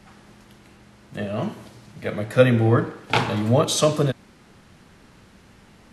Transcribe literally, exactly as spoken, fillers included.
Now, got my cutting board. Now you want something